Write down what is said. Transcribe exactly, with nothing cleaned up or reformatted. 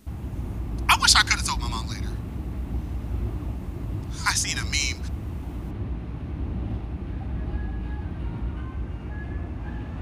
I wish I could have told my mom later. I seen a meme.